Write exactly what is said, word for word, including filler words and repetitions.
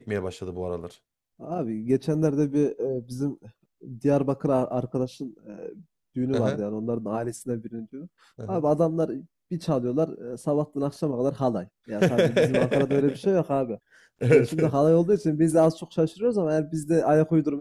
etmeye başladı bu aralar. Abi geçenlerde bir e, bizim Diyarbakır ar- arkadaşın e, düğünü vardı, Aha, yani onların ailesinden birinin düğünü. aha. Abi adamlar bir çalıyorlar, e, sabahtan akşama kadar halay. Ya tabii bizim Ankara'da öyle bir şey yok abi. E, Evet. Şimdi halay olduğu için biz de az çok şaşırıyoruz ama eğer biz de ayak uydurmaya